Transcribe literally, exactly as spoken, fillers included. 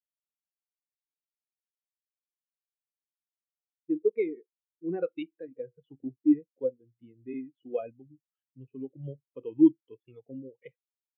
Siento que un artista alcanza su cúspide cuando entiende su álbum no solo como producto, sino como